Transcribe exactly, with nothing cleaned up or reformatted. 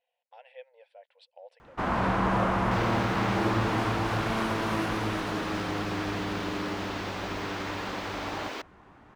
On him, the effect was altogether...